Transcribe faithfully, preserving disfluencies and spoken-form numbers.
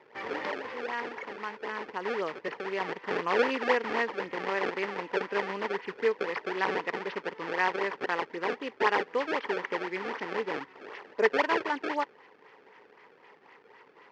Samantha, saludos. Estudiamos con hoy viernes veintinueve de abril me encuentro en un edificio que destila grandes oportunidades para la ciudad y para todos los que vivimos en ella. ¿Recuerdan la antigua